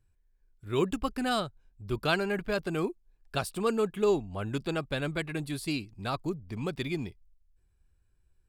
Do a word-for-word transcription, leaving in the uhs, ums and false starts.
Road పక్కన దుకాణం నడిపే అతను కస్టమర్ నోట్లో మండుతున్న పెనం పెట్టడం చూసి నాకు దిమ్మ తిరిగింది.